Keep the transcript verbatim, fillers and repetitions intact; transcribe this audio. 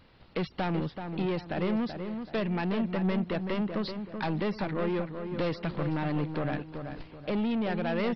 Estamos y estaremos permanentemente atentos al desarrollo de esta jornada electoral. En línea agradezco